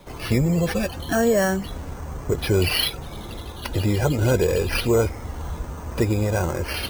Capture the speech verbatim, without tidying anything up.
human, was it? Oh yeah. Which was, if you haven't heard it, it's worth digging it out. It's